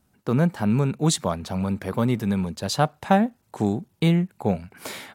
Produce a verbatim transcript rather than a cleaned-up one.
또는 단문 오십 원, 장문 백 원이 드는 문자 샵 팔구일공